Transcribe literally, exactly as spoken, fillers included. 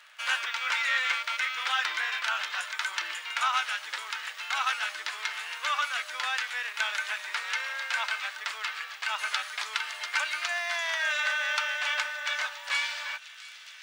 नच कुड़िए एक बारी मेरे नाल नच कुड़िए आह नच कुड़िए आह नच कुड़िए ओह एक बारी मेरे नाल नच आह नच कुड़िए आह नच कुड़िए बोलिए